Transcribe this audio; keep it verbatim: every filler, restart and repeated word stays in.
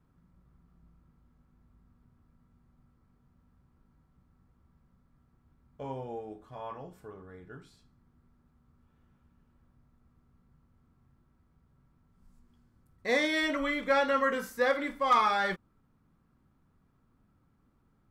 O'Connell for the Raiders. And we've got number to seventy-five.